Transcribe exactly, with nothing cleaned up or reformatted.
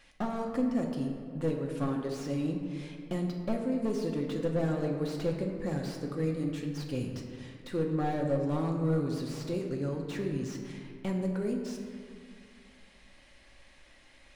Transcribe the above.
Ah, Kentucky, they were fond of saying, and every visitor to the valley was taken past the great entrance gate to admire the long rows of stately old trees and the great